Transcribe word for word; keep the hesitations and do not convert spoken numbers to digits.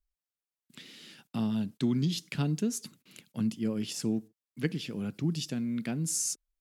äh, du nicht kanntest und ihr euch so wirklich oder du dich dann ganz